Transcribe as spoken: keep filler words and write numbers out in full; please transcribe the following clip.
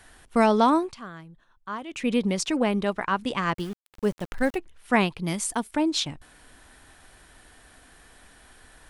For a long time, Ida treated Mister Wendover of the Abbey with the perfect frankness of friendship.